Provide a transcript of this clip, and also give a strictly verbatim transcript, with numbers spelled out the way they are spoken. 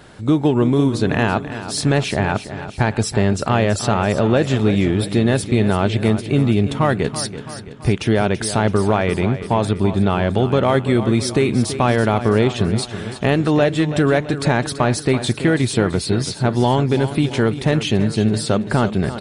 Google removes an app, Smesh app, Pakistan's I S I, allegedly used in espionage against Indian targets. Patriotic cyber rioting, plausibly deniable but arguably state-inspired operations, and alleged direct attacks by state security services have long been a feature of tensions in the subcontinent.